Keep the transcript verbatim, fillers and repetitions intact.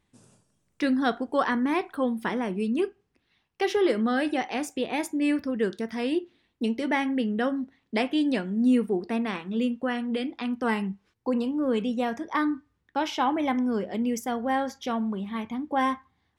Trường hợp của cô Ahmed không phải là duy nhất. Các số liệu mới do ét bê ét News thu được cho thấy những tiểu bang miền Đông đã ghi nhận nhiều vụ tai nạn liên quan đến an toàn của những người đi giao thức ăn. Có sáu mươi lăm người ở New South Wales trong mười hai tháng qua,